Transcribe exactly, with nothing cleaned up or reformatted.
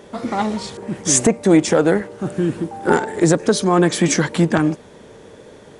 stick to each other. إذا بتسمعوا next week شو حكيت عن